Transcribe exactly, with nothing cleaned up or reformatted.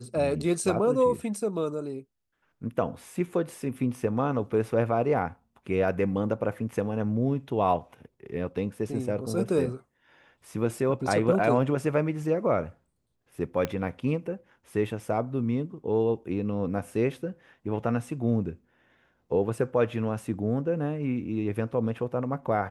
É, dia de Vinte e quatro semana ou dias. fim de semana ali? Então, se for de se- fim de semana, o preço vai variar, porque a demanda para fim de semana é muito alta. Eu tenho que ser Sim, sincero com com você. certeza. Se você, É por isso que aí eu é perguntei. onde você vai me dizer agora. Você pode ir na quinta, sexta, sábado, domingo, ou ir no- na sexta e voltar na segunda. Ou você pode ir numa segunda, né, e, e eventualmente voltar numa quarta.